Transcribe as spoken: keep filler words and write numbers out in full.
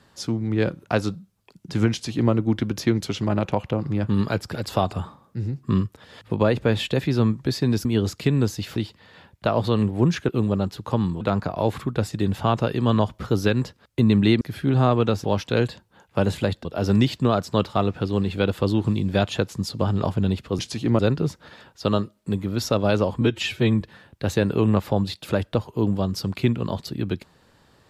zu mir, also sie wünscht sich immer eine gute Beziehung zwischen meiner Tochter und mir. Mhm, als, als Vater. Mhm. Mhm. Wobei ich bei Steffi so ein bisschen des ihres Kindes sich vielleicht da auch so ein Wunsch irgendwann dann zu kommen, wo Danke auftut, dass sie den Vater immer noch präsent in dem Leben Gefühl habe, das vorstellt, weil das vielleicht dort, also nicht nur als neutrale Person, ich werde versuchen, ihn wertschätzend zu behandeln, auch wenn er nicht präsent ist, sondern in gewisser Weise auch mitschwingt, dass er in irgendeiner Form sich vielleicht doch irgendwann zum Kind und auch zu ihr beginnt.